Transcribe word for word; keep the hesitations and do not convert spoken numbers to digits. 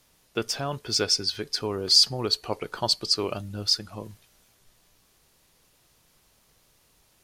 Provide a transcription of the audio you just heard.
The town possesses Victoria's smallest public hospital and nursing home.